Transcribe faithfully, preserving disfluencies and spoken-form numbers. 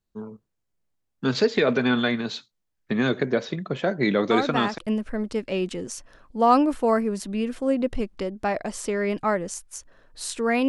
No, no sé si va a tener online eso. Teniendo el G T A cinco ya, que lo Far actualizaron hace. back in the primitive ages, long before he was beautifully depicted by Assyrian artists, strange